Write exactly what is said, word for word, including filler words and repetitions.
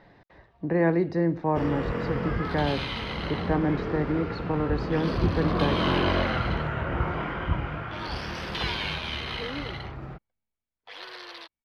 Realitza informes, certificats, dictàmens tècnics, valoracions i peritatges.